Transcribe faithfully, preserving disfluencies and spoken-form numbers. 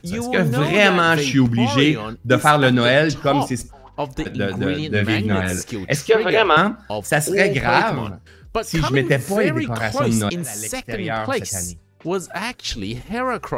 Est-ce que vraiment je suis obligé de faire le Noël comme c'est de, de, de vivre Noël? Est-ce que vraiment ça serait grave si je mettais pas les décorations de Noël à l'extérieur cette année?